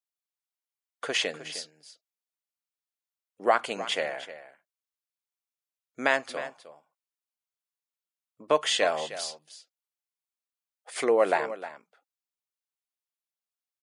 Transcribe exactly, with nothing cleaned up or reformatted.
cushions, rocking chair, mantle, bookshelves, floor lamp,